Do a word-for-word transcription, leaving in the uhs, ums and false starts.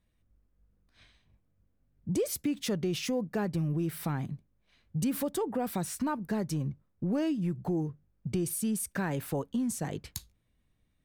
Dis picture dey show garden wey fine. The photographer snap garden wey you go dey see sky for inside.